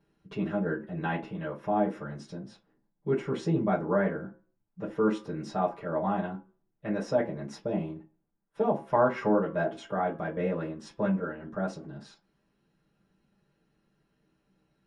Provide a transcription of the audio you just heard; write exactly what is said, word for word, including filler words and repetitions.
eighteen hundred and nineteen oh five, for instance, which were seen by the writer, the first in South Carolina and the second in Spain, fell far short of that described by Bailey in splendor and impressiveness.